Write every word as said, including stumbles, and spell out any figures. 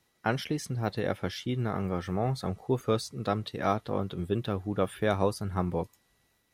Anschließend hatte er verschiedene Engagements am Kurfürstendamm-Theater und im Winterhuder Fährhaus in Hamburg.